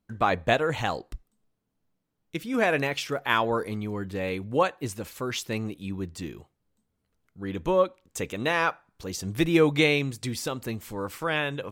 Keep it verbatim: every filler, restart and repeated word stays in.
by BetterHelp. If you had an extra hour in your day, what is the first thing that you would do? Read a book, take a nap, play some video games, do something for a friend.